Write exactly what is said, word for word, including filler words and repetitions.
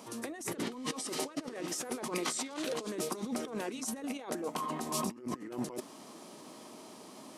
En este punto se puede realizar la conexión con el producto Nariz del Diablo. Durante gran parte